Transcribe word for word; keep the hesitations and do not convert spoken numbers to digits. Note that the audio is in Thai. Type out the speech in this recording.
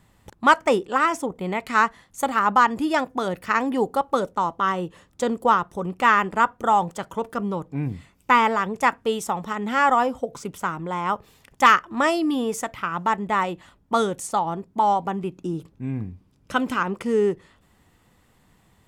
มติล่าสุดเนี่ยนะคะสถาบันที่ยังเปิดค้างอยู่ก็เปิดต่อไปจนกว่าผลการรับรองจะครบกำหนดแต่หลังจากปีสองพันห้าร้อยหกสิบสามแล้วจะไม่มีสถาบันใดเปิดสอนป.บัณฑิตอีกคำถามคือ